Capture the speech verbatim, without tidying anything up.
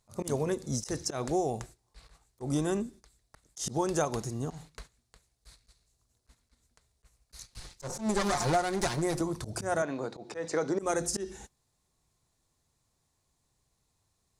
그럼 요거는 이체자고 여기는 기본자거든요. 자, 승리점을 알라라는 게 아니에요. 결국 독해하라는 거예요. 독해. 제가 눈이 말했지